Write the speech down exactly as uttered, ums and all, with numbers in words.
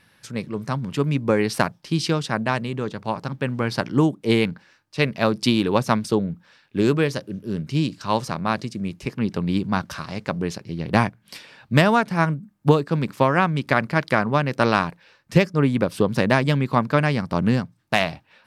Panasonic รวมทั้งผมเชื่อว่ามีบริษัทที่เชี่ยวชาญด้านนี้โดยเฉพาะทั้งเป็นบริษัทลูกเองเช่น แอล จี หรือว่า Samsung หรือบริษัทอื่นๆที่เขาสามารถที่จะมีเทคโนโลยีตรงนี้มาขายให้กับบริษัทใหญ่ๆได้แม้ว่าทาง World Economic Forum มีการคาดการณ์ว่าในตลาดเทคโนโลยีแบบสวมใส่ได้ยังมีความก้าวหน้าอย่างต่อเนื่องแต่